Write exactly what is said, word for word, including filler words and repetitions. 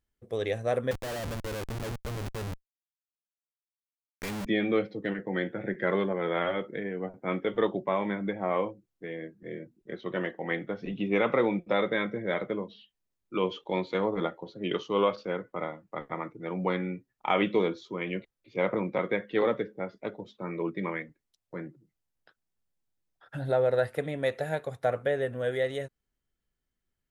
podrías darme para mantener un auto en el Entiendo esto que me comentas, Ricardo, la verdad, eh, bastante preocupado me has dejado de, de eso que me comentas. Y quisiera preguntarte antes de darte los, los consejos de las cosas que yo suelo hacer para, para mantener un buen hábito del sueño. Quisiera preguntarte a qué hora te estás acostando últimamente. Cuéntame. La verdad es que mi meta es acostarme de nueve a diez